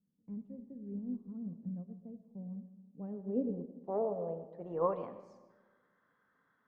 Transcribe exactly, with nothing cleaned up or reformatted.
Entered the ring hung an oversized horn while waving forlornly to the audience.